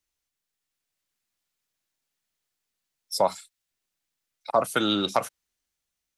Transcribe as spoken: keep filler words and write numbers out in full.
صح. حرف الحرف